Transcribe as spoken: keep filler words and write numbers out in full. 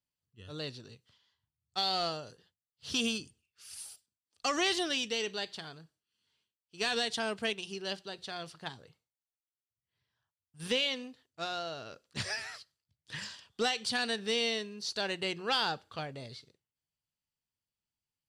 Yeah. Allegedly. Uh, he f- originally he dated Blac Chyna. He got Blac Chyna pregnant. He left Blac Chyna for Kylie. Then, uh, Blac Chyna then started dating Rob Kardashian.